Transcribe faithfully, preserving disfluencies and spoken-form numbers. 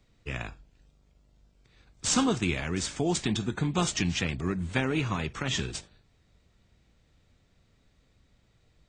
air. Some of the air is forced into the combustion chamber at very high pressures.